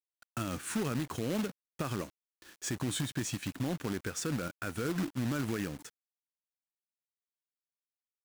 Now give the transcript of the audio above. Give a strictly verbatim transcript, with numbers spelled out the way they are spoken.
un four à micro-ondes parlant. C'est conçu spécifiquement pour les personnes aveugles ou malvoyantes.